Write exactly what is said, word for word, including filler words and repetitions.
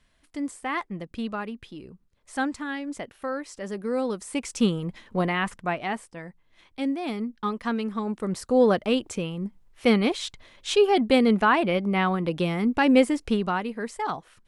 often sat in the Peabody pew, sometimes at first as a girl of sixteen when asked by Esther, and then, on coming home from school at eighteen, finished, she had been invited now and again by Missus Peabody herself.